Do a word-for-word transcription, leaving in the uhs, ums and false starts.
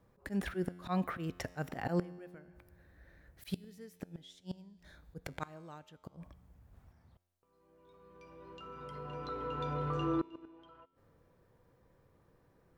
through the concrete of the L A River, fuses the machine with the biological.